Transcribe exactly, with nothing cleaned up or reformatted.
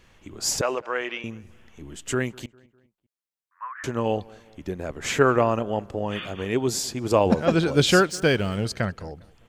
He was celebrating. He was drinking. Emotional. He didn't have a shirt on at one point. I mean, it was he was all over. No, the, the, the shirt stayed on. It was kind of cold.